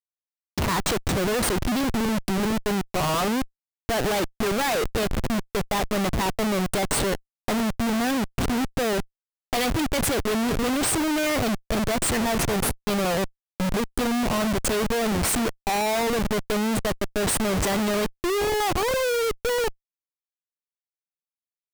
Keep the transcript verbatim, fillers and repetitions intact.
catch a turtle, so he didn't really do anything wrong. But, like, you're right, if, if that wouldn't have happened, then Dexter, I mean, the amount of people, and I think that's it, when, you, when you're sitting there and, and Dexter has his, you know, victim on the table, and you see all of the things that the person has done, you're like,